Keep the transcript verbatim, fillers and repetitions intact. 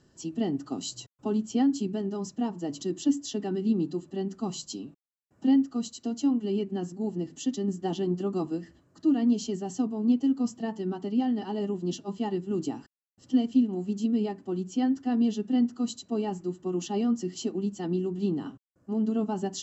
Prędkość. Policjanci będą sprawdzać, czy przestrzegamy limitów prędkości. Prędkość to ciągle jedna z głównych przyczyn zdarzeń drogowych, która niesie za sobą nie tylko straty materialne, ale również ofiary w ludziach. W tle filmu widzimy, jak policjantka mierzy prędkość pojazdów poruszających się ulicami Lublina. Mundurowa zatrzymała